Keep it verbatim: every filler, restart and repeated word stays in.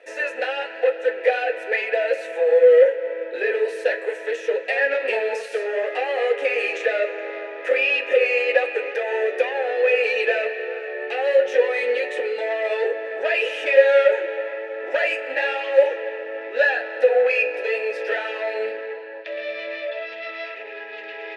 This is not what the gods made us for. Little sacrificial animals in store, all caged up, prepaid out the door, don't wait up. I'll join you tomorrow, right here, right now. Let the weaklings drown.